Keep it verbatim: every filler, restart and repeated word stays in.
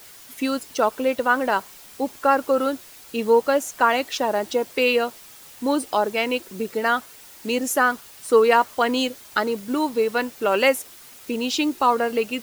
fuse chocolate वांगडा, उपकार करून इव्होकस काळे क्षाराचें पेय, मूझ ऑर्गेनिक भिकणा, मिरसांग, सोया पनीर आनी blue heaven flawless finishing powder लेगीत